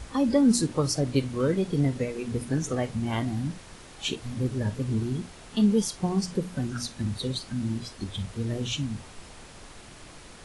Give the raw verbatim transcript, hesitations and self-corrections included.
I don't suppose I did word it in a very business-like manner, she added laughingly, in response to Frank Spencer's amused ejaculation.